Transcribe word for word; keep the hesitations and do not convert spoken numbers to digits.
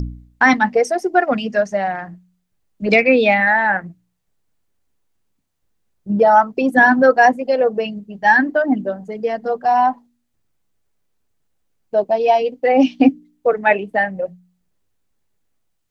Además que eso es súper bonito, o sea, mira que ya, ya van pisando casi que los veintitantos, entonces ya toca, toca ya irse formalizando.